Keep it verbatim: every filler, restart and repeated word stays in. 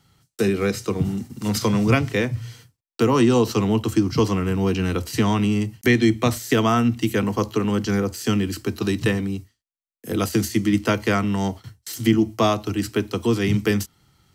per il resto non, non sono un granché, però io sono molto fiducioso nelle nuove generazioni, vedo i passi avanti che hanno fatto le nuove generazioni rispetto dei temi, eh, la sensibilità che hanno sviluppato rispetto a cose impensabili.